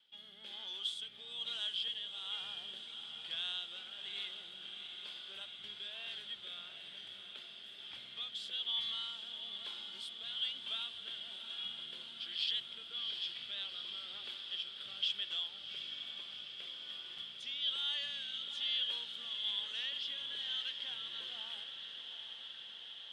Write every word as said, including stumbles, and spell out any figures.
Au secours de la générale, cavalier de la plus belle du bail, boxeur en mal, sparring partner, je jette le gant, je perds la main et je crache mes dents. Tirailleur, tire au flanc, légionnaire de carnaval.